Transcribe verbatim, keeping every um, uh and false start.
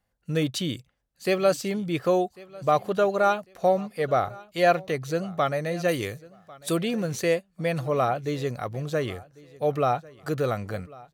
नैथि, जेब्लासिम बिखौ बाखुदावग्रा फ'म एबा एयार-टेंकजों बानायनाय जायो, जदि मोनसे मेनह'ला दैजों आबुं जायो, अब्ला गोदोलांगोन।